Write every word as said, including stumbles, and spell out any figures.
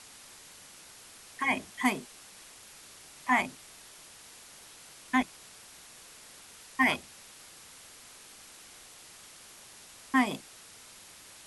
はい、はい、はい、はい、はい、はい。